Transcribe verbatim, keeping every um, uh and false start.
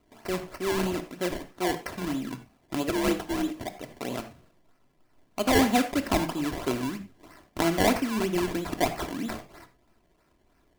So three verse fourteen. And we're going to wait till we chapter four. Although I hope to come to you soon, I invited you to these sections.